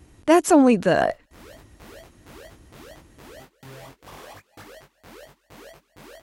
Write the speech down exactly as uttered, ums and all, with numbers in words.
That's only the...